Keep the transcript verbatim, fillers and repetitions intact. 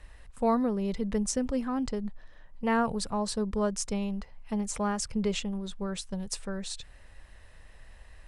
Formerly it had been simply haunted. Now it was also blood-stained, and its last condition was worse than its first.